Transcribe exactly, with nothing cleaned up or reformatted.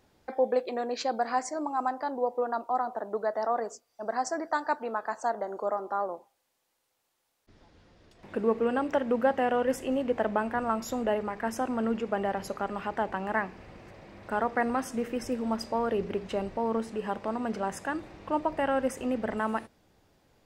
Republik Indonesia berhasil mengamankan dua puluh enam orang terduga teroris yang berhasil ditangkap di Makassar dan Gorontalo. Kedua puluh enam terduga teroris ini diterbangkan langsung dari Makassar menuju Bandara Soekarno-Hatta, Tangerang. Karopenmas Divisi Humas Polri, Brigjen Paul Rusdi Hartono menjelaskan, kelompok teroris ini bernama